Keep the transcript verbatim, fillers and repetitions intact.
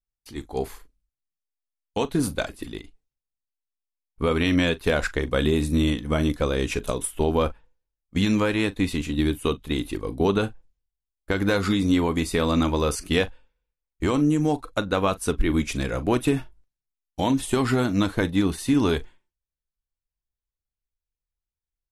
Масляков. От издателей. Во время тяжкой болезни Льва Николаевича Толстого в январе тысяча девятьсот третьего года, когда жизнь его висела на волоске, и он не мог отдаваться привычной работе, он все же находил силы